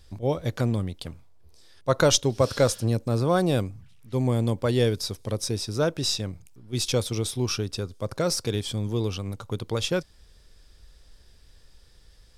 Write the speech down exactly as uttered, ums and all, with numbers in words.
о экономике. Пока что у подкаста нет названия. Думаю, оно появится в процессе записи. Вы сейчас уже слушаете этот подкаст. Скорее всего, он выложен на какой-то площадке.